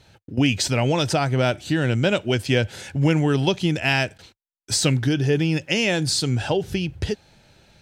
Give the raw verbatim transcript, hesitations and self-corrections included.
weeks that I want to talk about here in a minute with you when we're looking at some good hitting and some healthy pitch